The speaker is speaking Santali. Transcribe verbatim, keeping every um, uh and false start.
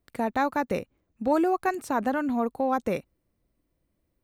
ᱠᱟᱴᱟᱣ ᱠᱟᱛᱮ ᱵᱚᱞᱚ ᱟᱠᱟᱱ ᱥᱟᱫᱟᱨᱚᱱ ᱦᱚᱲ ᱠᱚ ᱟᱛᱮ